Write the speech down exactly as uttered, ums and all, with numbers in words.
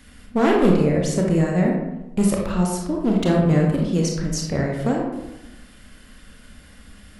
"Why, my dear," said the other, "is it possible you don't know that he is Prince Fairyfoot?"